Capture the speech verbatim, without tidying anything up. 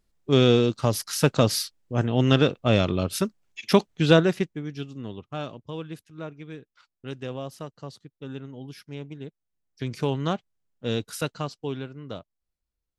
e, kas, kısa kas, hani onları ayarlarsın. Çok güzel ve fit bir vücudun olur. Ha, powerlifterlar gibi böyle devasa kas kütlelerinin oluşmayabilir. Çünkü onlar e, kısa kas boylarını da